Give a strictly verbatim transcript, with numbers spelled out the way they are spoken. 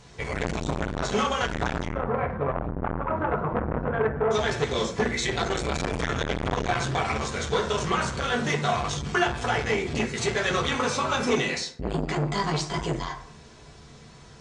No van a quedar correcto. Vamos a las ofertas en electrodomésticos y visita nuestra sección de podcast para los descuentos más calentitos. Black Friday, diecisiete de noviembre, solo en cines. Me encantaba esta ciudad.